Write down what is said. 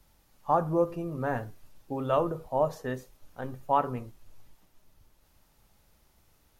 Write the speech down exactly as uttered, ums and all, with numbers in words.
Hard-working man who loved horses and farming.